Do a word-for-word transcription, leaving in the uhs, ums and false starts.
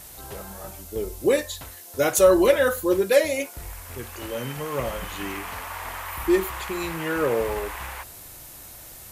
Glenmorangie Blue, which, that's our winner for the day. It's Glenmorangie, fifteen-year-old